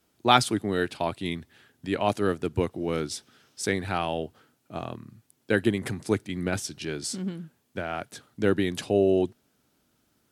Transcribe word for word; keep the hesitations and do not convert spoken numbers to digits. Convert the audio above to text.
last week when we were talking, the author of the book was saying how um, they're getting conflicting messages, mm-hmm. that they're being told